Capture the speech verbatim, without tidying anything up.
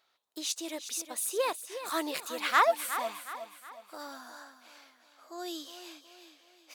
Ist dir etwas passiert? Kann ich dir helfen? Oh. Hui.